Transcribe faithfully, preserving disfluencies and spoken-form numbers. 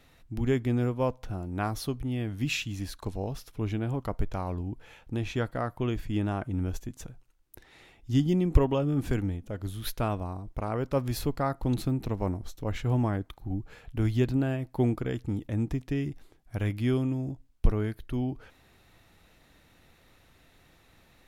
bude generovat násobně vyšší ziskovost vloženého kapitálu než jakákoliv jiná investice. Jediným problémem firmy tak zůstává právě ta vysoká koncentrovanost vašeho majetku do jedné konkrétní entity, regionu, projektu.